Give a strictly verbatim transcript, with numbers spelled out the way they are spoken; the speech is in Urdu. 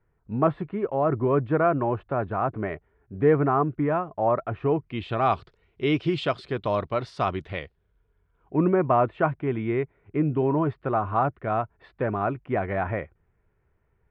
مسکی اور گوجرہ نوشتہ جات میں دیونامپیا اور اشوک کی شناخت ایک ہی شخص کے طور پر ثابت ہے۔ ان میں بادشاہ کے لیے ان دونوں اصطلاحات کا استعمال کیا گیا ہے۔